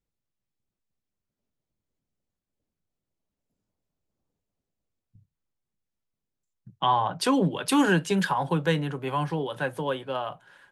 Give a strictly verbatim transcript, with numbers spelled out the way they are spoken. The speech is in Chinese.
啊，就我就是经常会被那种，比方说我在做一个